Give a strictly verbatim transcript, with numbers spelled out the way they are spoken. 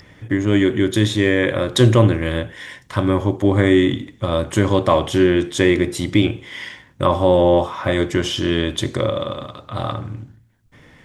比如说有有这些呃症状的人，他们会不会呃最后导致这一个疾病？然后还有就是这个呃